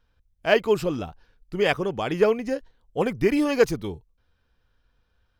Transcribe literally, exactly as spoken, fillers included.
এই কৌসল্যা, তুমি এখনও বাড়ি যাওনি যে? অনেক দেরি হয়ে গেছে তো!